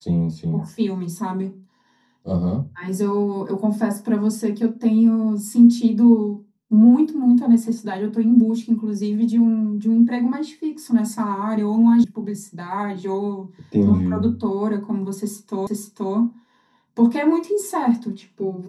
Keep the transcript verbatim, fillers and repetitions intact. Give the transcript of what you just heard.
Sim, por sim. filme, sabe? Aham. Mas eu, eu confesso pra você que eu tenho sentido muito, muito a necessidade. Eu estou em busca, inclusive, de um, de um emprego mais fixo nessa área, ou numa agência de publicidade, ou numa Entendi. produtora, como você citou, você citou, porque é muito incerto, tipo,